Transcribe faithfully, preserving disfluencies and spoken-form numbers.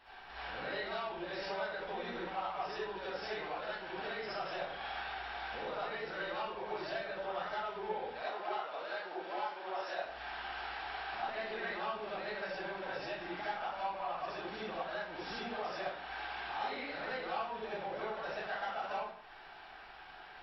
Legal, nesse Everton livre para fazer o terceiro, Atlético três a zero. Outra vez Reinaldo pôs Everton na cara do gol. É o quarto, Atlético quatro a zero. Até que Reinaldo também recebeu um presente de Catatal para fazer o quinto, Atlético cinco a zero. Aí Reinaldo devolveu o presente a Catatal.